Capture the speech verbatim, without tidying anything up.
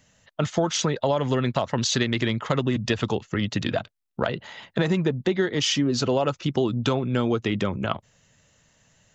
Unfortunately, a lot of learning platforms today make it incredibly difficult for you to do that, right? And I think the bigger issue is that a lot of people don't know what they don't know.